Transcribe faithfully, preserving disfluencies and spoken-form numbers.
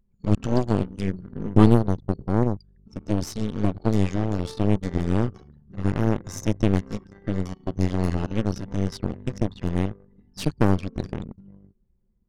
Le tour du bonheur d'entreprendre, c'était aussi le premier jour, le sommet du bonheur. Voilà ces thématiques que nous vous proposons aujourd'hui dans cette émission exceptionnelle sur quarante-huit F M.